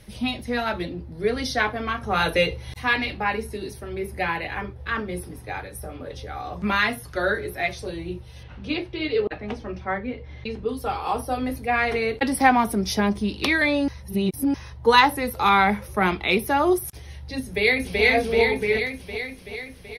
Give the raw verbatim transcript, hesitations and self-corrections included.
Can't tell, I've been really shopping my closet. High neck bodysuits from Missguided. I'm, I miss Missguided so much, y'all. My skirt is actually gifted. It was, I think it's from Target. These boots are also Missguided. I just have on some chunky earrings. These glasses are from ASOS. Just very, very, very, very, very, very, very.